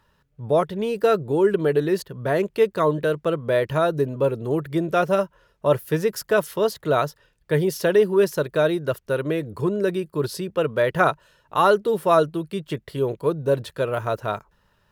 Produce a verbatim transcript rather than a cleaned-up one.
Botany का gold medallist bank के counter पर बैठा दिन-भर नोट गिनता था, और फ़िज़िक्स का फ़र्स्ट क्लास, कहीं सड़े हुए सरकारी दफ़्तर में घुन लगी कुर्सी पर बैठा, आलतू-फ़ालतू की चिट्ठियों को दर्ज कर रहा था.